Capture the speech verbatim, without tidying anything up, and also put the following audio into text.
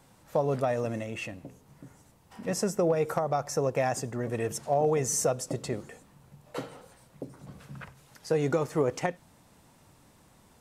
followed by elimination. This is the way carboxylic acid derivatives always substitute. So you go through a tet